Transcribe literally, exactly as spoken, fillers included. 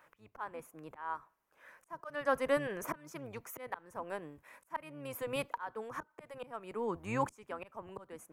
비판했습니다. 사건을 저지른 삼십육 세 남성은 살인 미수 및 아동 학대 등의 혐의로 뉴욕지경에 검거됐습니다.